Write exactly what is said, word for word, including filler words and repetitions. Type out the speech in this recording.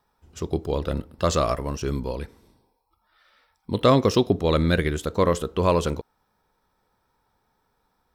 sukupuolten tasa-arvon symboli. Mutta onko sukupuolen merkitystä korostettu Halosen